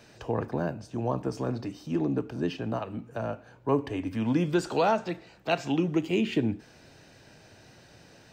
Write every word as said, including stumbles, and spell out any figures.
toric lens. You want this lens to heal into position and not uh, rotate. If you leave viscoelastic, that's lubrication.